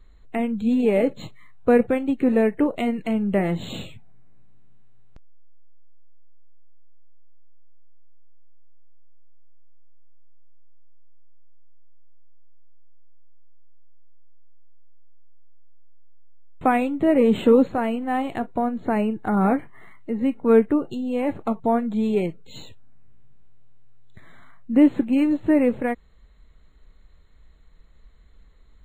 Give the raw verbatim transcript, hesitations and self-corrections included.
and G H perpendicular to N N dash. Find the ratio sin I upon sin R is equal to E F upon G H. This gives the refraction